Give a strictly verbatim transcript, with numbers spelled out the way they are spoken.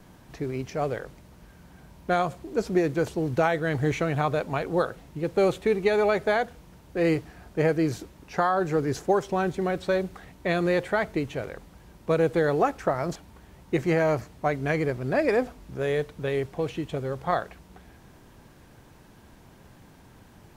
to each other. Now, this will be a, just a little diagram here showing how that might work. You get those two together like that, they, they have these charge or these force lines, you might say, and they attract each other. But if they're electrons, if you have like negative and negative, they, they push each other apart.